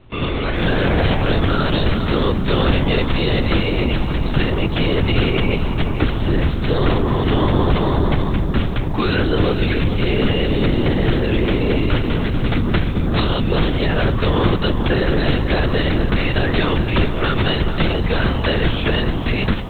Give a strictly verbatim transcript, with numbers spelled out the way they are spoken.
Toda te cadenti dagli occhi frammenti incandescenti.